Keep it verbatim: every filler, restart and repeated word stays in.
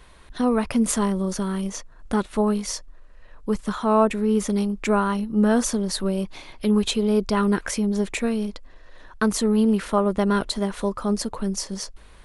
How reconcile those eyes, that voice, with the hard reasoning, dry, merciless way in which he laid down axioms of trade, and serenely followed them out to their full consequences?